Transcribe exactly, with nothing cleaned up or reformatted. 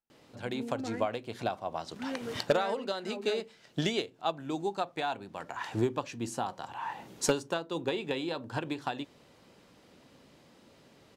धड़ी फर्जीवाड़े के खिलाफ आवाज उठाई। राहुल गांधी के लिए अब लोगों का प्यार भी बढ़ रहा है, विपक्ष भी साथ आ रहा है। सजता तो गई गई, अब घर भी खाली।